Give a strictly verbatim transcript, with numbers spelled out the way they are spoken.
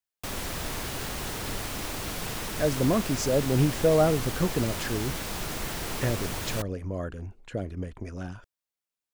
As the monkey said when he fell out of the coconut tree, added Charlie Marden, trying to make me laugh.